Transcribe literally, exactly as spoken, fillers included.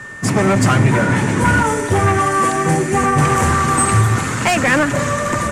Spend enough time together. Hey, Grandma.